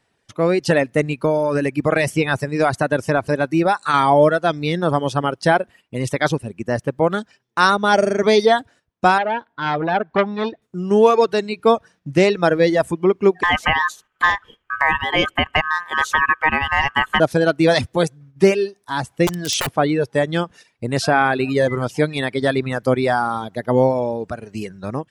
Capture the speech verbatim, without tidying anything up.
el técnico del equipo recién ascendido a esta tercera federativa. Ahora también nos vamos a marchar, en este caso cerquita de Estepona, a Marbella para hablar con el nuevo técnico del Marbella Fútbol Club. La federativa después del ascenso fallido este año en esa liguilla de promoción y en aquella eliminatoria que acabó perdiendo, ¿no?